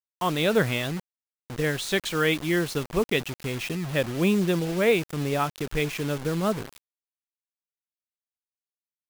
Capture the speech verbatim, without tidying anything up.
On the other hand, their six or eight years of book education had weaned them away from the occupation of their mothers.